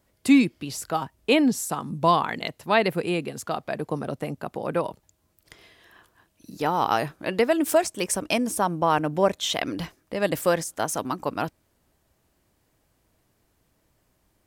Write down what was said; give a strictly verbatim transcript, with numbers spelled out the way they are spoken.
typiska ensambarnet? Vad är det för egenskaper du kommer att tänka på då? Ja, det är väl först liksom ensambarn och bortskämd. Det är väl det första som man kommer att